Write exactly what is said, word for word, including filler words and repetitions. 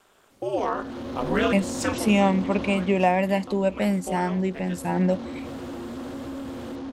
Esa opción, porque yo la verdad estuve pensando y pensando